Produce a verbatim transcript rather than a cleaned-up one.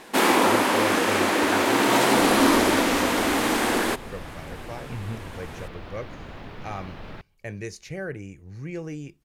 From Firefly, mm-hmm. who played Shepherd Book. Um, and this charity really